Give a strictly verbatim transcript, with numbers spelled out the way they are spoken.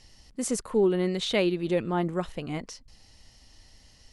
This is cool and in the shade if you don't mind roughing it.